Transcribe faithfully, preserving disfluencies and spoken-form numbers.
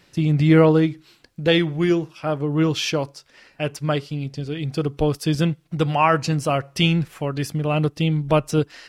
in the EuroLeague, they will have a real shot at making it into, into the postseason. The margins are thin for this Milano team, but uh,